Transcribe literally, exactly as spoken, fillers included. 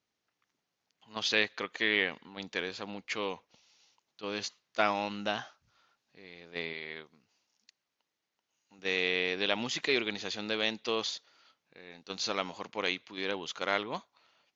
No sé, creo que me interesa mucho toda esta onda eh, de, de, de la música y organización de eventos. Eh, entonces a lo mejor por ahí pudiera buscar algo.